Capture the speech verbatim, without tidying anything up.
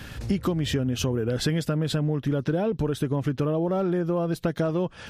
y comisiones obreras. En esta mesa multilateral por este conflicto laboral, Ledo ha destacado